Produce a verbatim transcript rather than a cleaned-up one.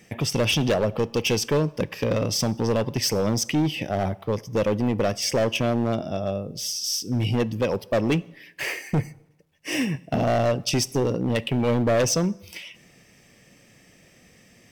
ako strašne ďaleko to Česko, tak som pozeral po tých slovenských a ako teda rodinný Bratislavčan mi hneď dve odpadli. Čisto nejakým môjim biasom.